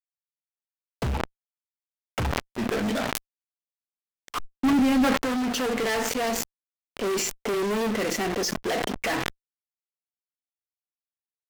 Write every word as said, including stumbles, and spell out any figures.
Y terminamos. Muy bien, doctor, muchas gracias. Este, muy interesante su plática.